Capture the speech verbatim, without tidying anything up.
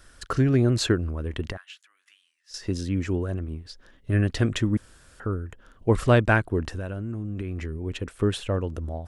was clearly uncertain whether to dash through these, his usual enemies, in an attempt to reach the herd, or fly backward to that unknown danger which had first startled them all.